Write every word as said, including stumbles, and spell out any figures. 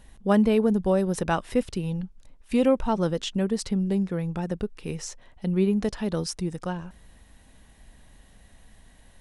One day when the boy was about fifteen, Fyodor Pavlovitch noticed him lingering by the bookcase and reading the titles through the glass.